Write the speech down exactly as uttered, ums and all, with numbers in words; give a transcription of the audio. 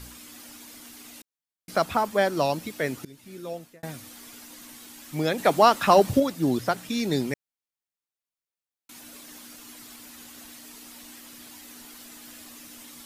สภาพแวดล้อมที่เป็นพื้นที่โล่งแจ้งเหมือนกับว่าเขาพูดอยู่สักที่หนึ่ง